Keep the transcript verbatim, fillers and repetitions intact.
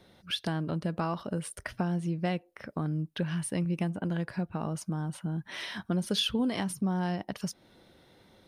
Stand und der Bauch ist quasi weg und du hast irgendwie ganz andere Körperausmaße. Und das ist schon erstmal etwas